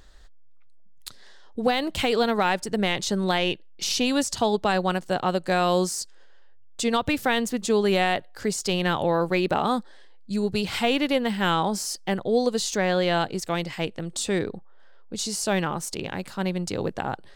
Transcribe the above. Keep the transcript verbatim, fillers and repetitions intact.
When Caitlin arrived at the mansion late, she was told by one of the other girls, do not be friends with Juliet, Christina, or Ariba. You will be hated in the house and all of Australia is going to hate them too, which is so nasty. I can't even deal with that.